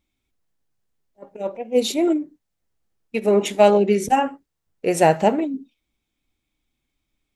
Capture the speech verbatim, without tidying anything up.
da própria região, que vão te valorizar. Exatamente.